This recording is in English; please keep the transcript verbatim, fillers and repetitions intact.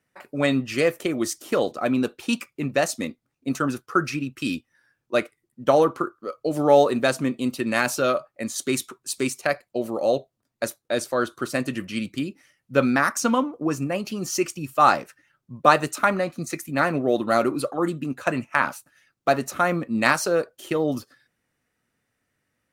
when J F K was killed, I mean, the peak investment in terms of per G D P, like dollar per overall investment into NASA and space space tech overall, as, as far as percentage of G D P, the maximum was nineteen sixty-five. By the time nineteen sixty-nine rolled around, it was already being cut in half. By the time NASA killed